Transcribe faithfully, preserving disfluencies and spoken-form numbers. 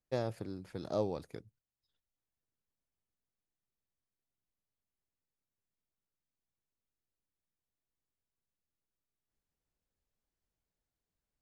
في ال... في الاول كده.